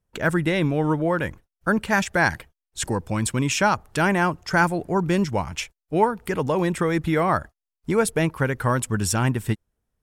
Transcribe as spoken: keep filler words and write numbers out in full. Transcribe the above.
every day more rewarding. Earn cash back. Score points when you shop, dine out, travel, or binge watch. Or get a low intro A P R. U S Bank credit cards were designed to fit